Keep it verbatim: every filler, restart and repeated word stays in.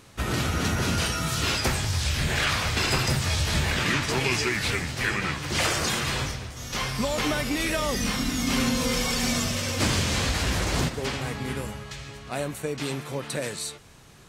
Neutralization imminent. Lord Magneto! Lord Magneto, I am Fabian Cortez.